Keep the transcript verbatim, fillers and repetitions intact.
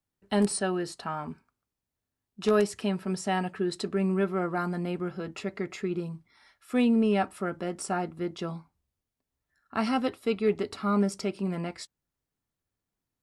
And so is Tom. Joyce came from Santa Cruz to bring River around the neighborhood trick-or-treating, freeing me up for a bedside vigil. I have it figured that Tom is taking the next